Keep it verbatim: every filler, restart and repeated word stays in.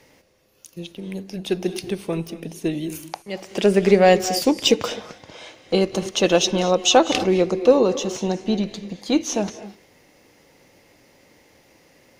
Подожди, у меня тут что-то телефон теперь завис. У меня тут разогревается супчик. И это вчерашняя лапша, которую я готовила. Сейчас она перекипятится.